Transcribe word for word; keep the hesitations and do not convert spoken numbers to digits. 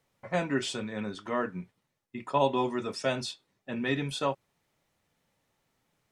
Henderson in his garden, he called over the fence and made himself